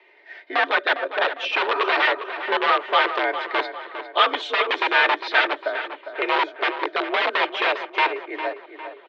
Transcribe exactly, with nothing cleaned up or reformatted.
Yeah, like that, but that show went ahead for around five times because obviously it was an added sound effect. And it was, the way they just did it in that, in that